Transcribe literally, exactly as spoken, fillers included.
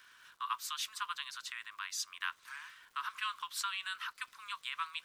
어, 앞서 심사 과정에서 제외된 바 있습니다. 네. 어, 한편 법사위는 학교폭력 예방 및